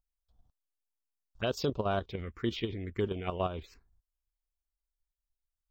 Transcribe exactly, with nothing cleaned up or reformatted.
That simple act of appreciating the good in our lives